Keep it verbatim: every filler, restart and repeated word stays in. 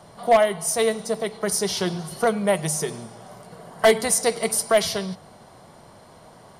acquired scientific precision from medicine, artistic expression